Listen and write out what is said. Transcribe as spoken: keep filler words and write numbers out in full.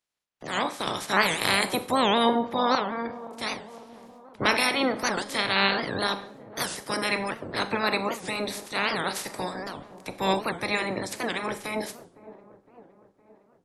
Non lo so, sai, è tipo un po', cioè, magari quando c'era la, la seconda rivol- la prima rivoluzione industriale, non la seconda, tipo quel periodo della seconda rivoluzione industriale.